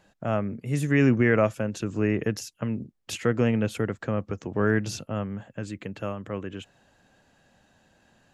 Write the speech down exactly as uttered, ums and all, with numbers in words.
Um, he's really weird offensively. It's I'm struggling to sort of come up with the words. Um, as you can tell, I'm probably just